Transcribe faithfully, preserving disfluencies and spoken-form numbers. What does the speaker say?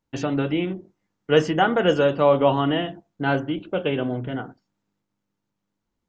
نشان دادیم، رسیدن به رضایت آگاهانه نزدیک به غیر ممکن است.